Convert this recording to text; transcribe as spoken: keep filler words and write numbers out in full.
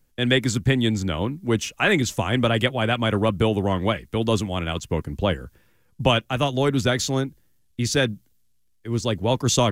and make his opinions known, which I think is fine, but I get why that might have rubbed Bill the wrong way. Bill doesn't want an outspoken player. But I thought Lloyd was excellent. He said it was like Welker saw